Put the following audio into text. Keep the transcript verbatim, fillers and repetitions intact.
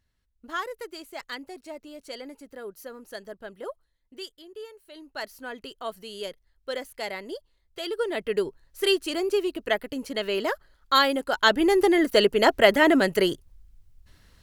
భారతదేశ అంతర్జాతీయ చలనచిత్ర ఉత్సవం సందర్భంలో the Indian film personality of the year పురస్కారాన్ని తెలుగు నటుడు శ్రీ చిరంజీవికి ప్రకటించిన వేళ ఆయనకు అభినందనలు తెలిపిన ప్రధాన మంత్రి